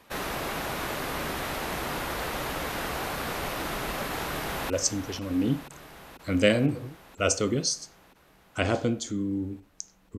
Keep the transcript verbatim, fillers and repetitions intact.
Last impression on me. And then last August, I happened to